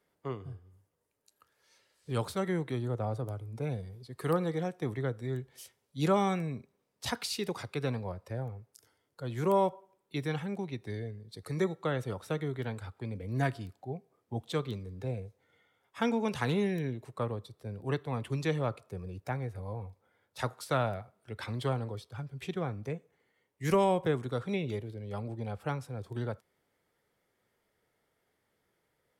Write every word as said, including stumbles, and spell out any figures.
음. 역사 교육 얘기가 나와서 말인데 이제 그런 얘기를 할 때 우리가 늘 이런 착시도 갖게 되는 것 같아요. 그러니까 유럽이든 한국이든 이제 근대 국가에서 역사 교육이라는 게 갖고 있는 맥락이 있고 목적이 있는데 한국은 단일 국가로 어쨌든 오랫동안 존재해왔기 때문에 이 땅에서 자국사를 강조하는 것이 또 한편 필요한데 유럽에 우리가 흔히 예를 들면 영국이나 프랑스나 독일 같은